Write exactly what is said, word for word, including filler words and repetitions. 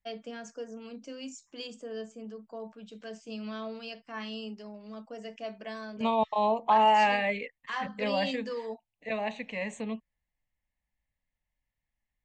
É, tem umas coisas muito explícitas, assim, do corpo, tipo assim, uma unha caindo, uma coisa quebrando, No, parte ai, eu acho, abrindo. eu acho que essa eu não